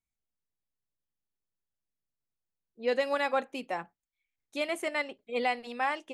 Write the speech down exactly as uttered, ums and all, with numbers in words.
Yo tengo una cortita. ¿Quién es el, ani- el animal que